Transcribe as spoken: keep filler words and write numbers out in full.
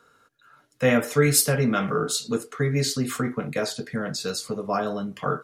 They have three steady members, with previously frequent guest appearances for the violin part.